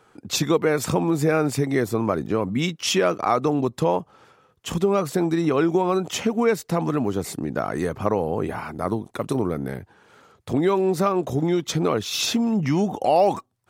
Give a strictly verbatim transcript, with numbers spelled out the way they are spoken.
직업의 섬세한 세계에서는 말이죠. 미취학 아동부터 초등학생들이 열광하는 최고의 스타분을 모셨습니다. 예, 바로 야 나도 깜짝 놀랐네. 동영상 공유 채널 십육억